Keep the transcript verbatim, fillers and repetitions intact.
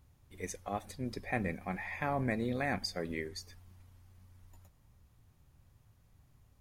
is often dependent on how many lamps are used.